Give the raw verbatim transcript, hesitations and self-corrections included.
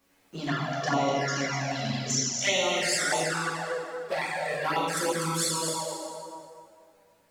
you know, diet and things. And so back then, I was